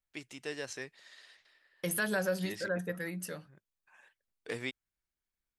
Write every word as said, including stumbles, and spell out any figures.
Pistita ya sé. Estas las has visto, las que Jessica. te he dicho. Es